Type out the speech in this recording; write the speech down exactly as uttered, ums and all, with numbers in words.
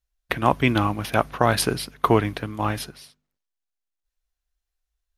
cannot be known without prices according to Mises.